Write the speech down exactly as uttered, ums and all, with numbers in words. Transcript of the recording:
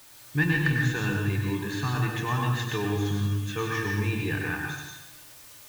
Many concerned people decided to uninstall some social media apps.